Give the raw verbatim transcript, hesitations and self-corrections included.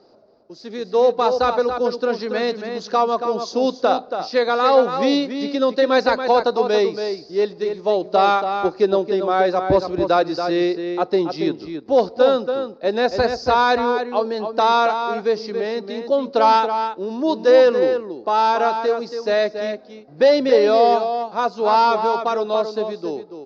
O servidor passar pelo constrangimento de buscar uma consulta, chega lá ouvir de que não tem mais a cota do mês e ele tem que voltar porque não tem mais a possibilidade de ser atendido. Portanto, é necessário aumentar o investimento e encontrar um modelo para ter um I S E C bem melhor, razoável para o nosso servidor.